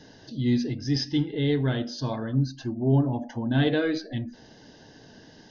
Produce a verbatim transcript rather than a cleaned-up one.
Use existing air raid sirens to warn of tornadoes and